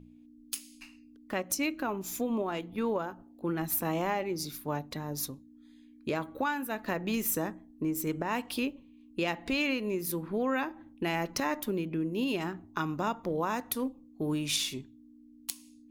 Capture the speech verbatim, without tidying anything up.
Katika mfumo wa jua kuna sayari zifuatazo. Ya kwanza kabisa ni Zebaki, ya pili ni Zuhura na ya tatu ni Dunia ambapo watu huishi.